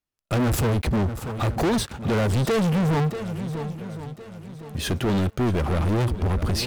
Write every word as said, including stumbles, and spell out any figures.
anaphoriquement, à cause de la vitesse du vent. Il se tourne un peu vers l'arrière pour apprécier